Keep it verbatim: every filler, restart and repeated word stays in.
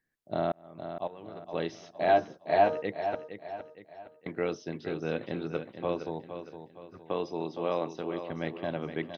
um, all over the place. Add add add add add grows into the into the proposal proposal as well, and so we can make kind of a big